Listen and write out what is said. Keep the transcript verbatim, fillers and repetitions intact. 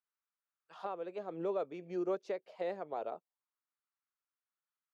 हाँ, मतलब कि हम लोग अभी ब्यूरो चेक है हमारा।